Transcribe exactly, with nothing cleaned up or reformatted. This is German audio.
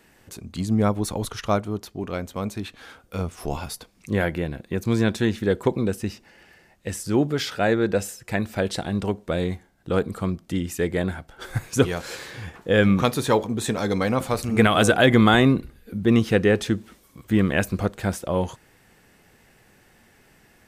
in diesem Jahr, wo es ausgestrahlt wird, zwanzig dreiundzwanzig, äh, vorhast. Ja, gerne. Jetzt muss ich natürlich wieder gucken, dass ich es so beschreibe, dass kein falscher Eindruck bei Leuten kommt, die ich sehr gerne habe. So. Ja. Ähm, du kannst es ja auch ein bisschen allgemeiner fassen. Genau, also allgemein bin ich ja der Typ, wie im ersten Podcast auch,